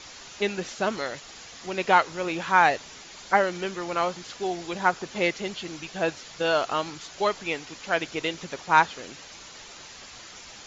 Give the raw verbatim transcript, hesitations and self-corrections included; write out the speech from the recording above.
in the summer when it got really hot. I remember when I was in school, we would have to pay attention because the um, scorpions would try to get into the classroom.